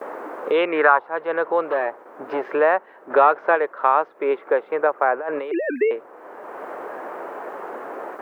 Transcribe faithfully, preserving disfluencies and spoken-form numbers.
ये निराशाजनक होंदा है जिसलै गाहक साढ़े खास पेशकशें दा फायदा नेईं लैंदे।